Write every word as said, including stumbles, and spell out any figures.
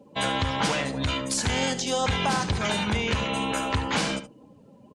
when you turned your back on me.